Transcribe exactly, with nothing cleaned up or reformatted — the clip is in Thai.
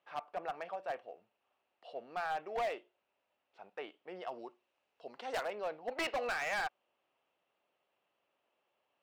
ครับกำลังไม่เข้าใจผมผมมาด้วยสันติไม่มีอาวุธผมแค่อยากได้เงินผมผิดตรงไหนอ่ะ